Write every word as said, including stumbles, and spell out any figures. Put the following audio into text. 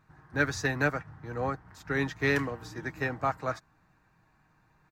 never say never, you know. Strange came, obviously they came back last